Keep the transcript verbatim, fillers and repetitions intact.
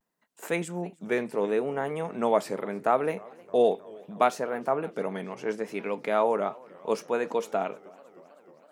Facebook dentro de un año no va a ser rentable o va a ser rentable pero menos. Es decir, lo que ahora os puede costar